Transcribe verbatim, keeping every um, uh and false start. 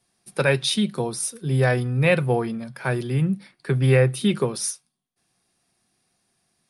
streĉigos liajn nervojn kaj lin kvietigos.